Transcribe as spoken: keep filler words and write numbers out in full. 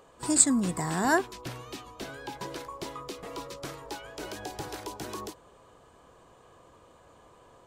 해줍니다.